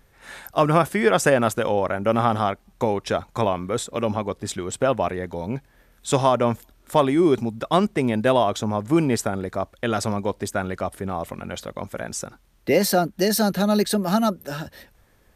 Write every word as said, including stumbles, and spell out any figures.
Av de här fyra senaste åren då han har coachat Columbus och de har gått till slutspel varje gång, så har de fallit ut mot antingen det lag som har vunnit Stanley Cup eller som har gått till Stanley Cup-final från den östra konferensen. Det är sant, det är sant. Han har liksom, han har,